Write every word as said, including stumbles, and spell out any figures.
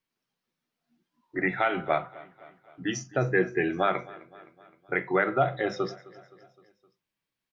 Grijalba, vista desde el mar, ¿recuerda esos